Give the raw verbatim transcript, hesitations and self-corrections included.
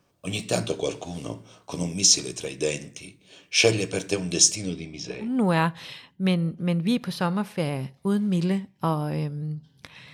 Ogni tanto qualcuno, con un missile tra i denti, sceglie per te un destino di miseria. Nu er, men, men vi er på sommerferie uden Mille, og øhm,